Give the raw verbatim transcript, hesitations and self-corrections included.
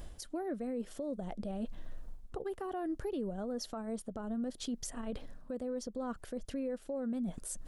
were very full that day, but we got on pretty well as far as the bottom of Cheapside, where there was a block for three or four minutes.